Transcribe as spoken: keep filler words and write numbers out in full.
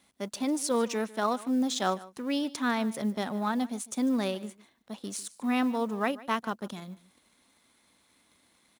The tin soldier fell from the shelf three times and bent one of his tin legs, but he scrambled right back up again.